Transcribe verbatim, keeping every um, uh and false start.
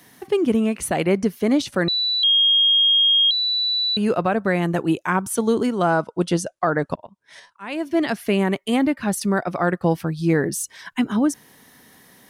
I've been getting excited to finish for you about a brand that we absolutely love, which is Article. I have been a fan and a customer of Article for years. I'm always